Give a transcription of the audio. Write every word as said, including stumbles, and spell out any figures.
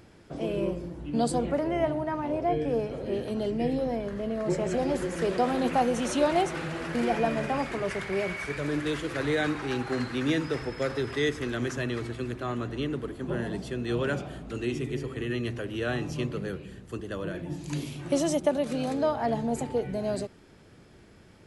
Eh, nos sorprende de alguna manera que eh, en el medio de, de negociaciones se tomen estas decisiones y las lamentamos por los estudiantes. Justamente ellos alegan incumplimientos por parte de ustedes en la mesa de negociación que estaban manteniendo, por ejemplo en la elección de horas, donde dicen que eso genera inestabilidad en cientos de fuentes laborales. Eso se está refiriendo a las mesas que, de negociación.